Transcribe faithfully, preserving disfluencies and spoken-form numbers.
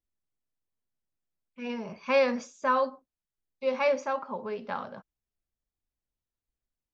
还有还有烧，对，还有烧烤味道的。